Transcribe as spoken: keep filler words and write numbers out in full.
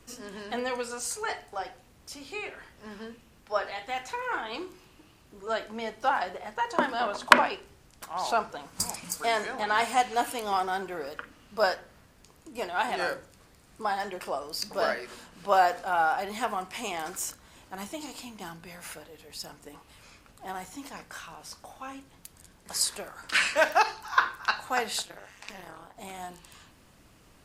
mm-hmm. and there was a slit, like, to here. Mm-hmm. But at that time, like mid-thigh, at that time I was quite oh. something. Oh, and feeling? And I had nothing on under it. But, you know, I had yeah. a, my underclothes. But, right. but uh, I didn't have on pants. And I think I came down barefooted or something. And I think I caused quite a stir. Quite a stir, you know. And